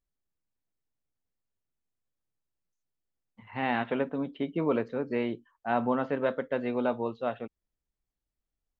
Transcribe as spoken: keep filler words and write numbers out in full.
হ্যাঁ, আসলে তুমি ঠিকই বলেছো যে এই বোনাসের ব্যাপারটা যেগুলা বলছো আসলে